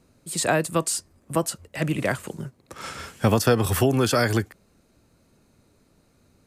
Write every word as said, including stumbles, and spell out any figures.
uit. Wat, wat hebben jullie daar gevonden? Ja, wat we hebben gevonden is eigenlijk